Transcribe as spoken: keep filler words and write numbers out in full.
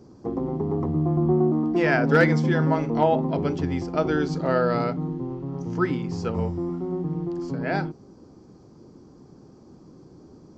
Yeah, Dragon's Fear among all a bunch of these others are uh, free, so so yeah.